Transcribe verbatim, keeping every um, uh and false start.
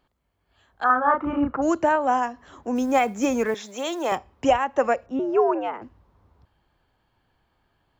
Она перепутала. У меня день рождения пятого июня.